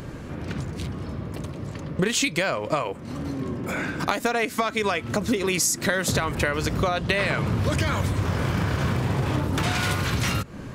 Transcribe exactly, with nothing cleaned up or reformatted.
Where did she go? Oh. I thought I fucking like completely curve stomped her. I was like, god damn. Look out!